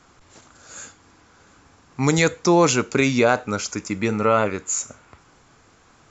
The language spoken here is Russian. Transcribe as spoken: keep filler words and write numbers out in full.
мне тоже приятно что тебе нравится